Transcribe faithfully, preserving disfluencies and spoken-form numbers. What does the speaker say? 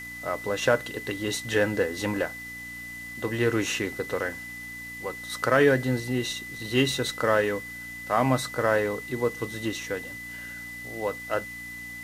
площадки, это есть джи эн ди, земля. Дублирующие, которые вот с краю один здесь, здесь с краю, там с краю, и вот, вот здесь еще один. Вот. А